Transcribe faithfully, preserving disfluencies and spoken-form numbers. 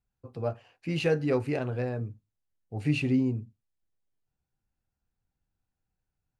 بقى في شادية وفي أنغام وفي شيرين.